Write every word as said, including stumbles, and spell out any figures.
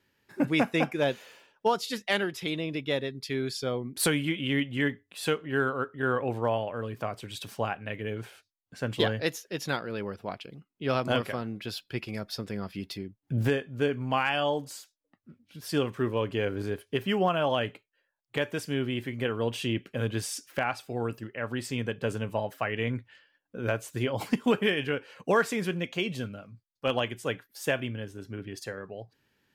we think that, well, it's just entertaining to get into. So, so you, you, you're, so your, your overall early thoughts are just a flat negative, essentially. Yeah, it's, it's not really worth watching. You'll have more okay. fun just picking up something off YouTube. The, the mild seal of approval I'll give is if, if you want to like get this movie, if you can get it real cheap and then just fast forward through every scene that doesn't involve fighting, that's the only way to enjoy it. Or scenes with Nick Cage in them. But like, it's like seventy minutes of this movie is terrible.